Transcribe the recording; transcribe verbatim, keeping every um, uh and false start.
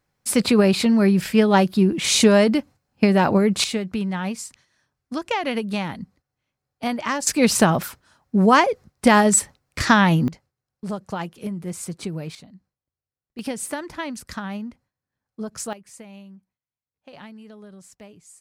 situation where you feel like you should, hear that word, should be nice, look at it again and ask yourself, what does kind look like in this situation? Because sometimes kind looks like saying, hey, I need a little space.